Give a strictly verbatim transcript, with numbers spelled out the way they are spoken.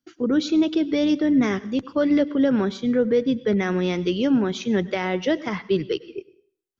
فروش اینه که برید و نقدی کل پول ماشین رو بدید به نمایندگی و ماشین رو درجا تحویل بگیرید.